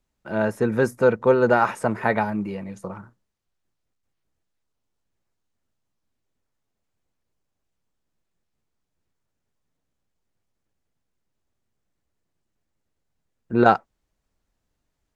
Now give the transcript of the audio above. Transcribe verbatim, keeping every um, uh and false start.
آه سيلفستر، كل ده احسن حاجة عندي يعني بصراحة. لا.